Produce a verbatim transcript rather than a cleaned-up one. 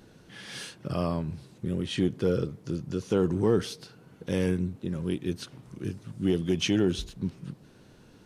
Um, you know, we shoot the, the, the third worst, and you know, we, it's it, we have good shooters.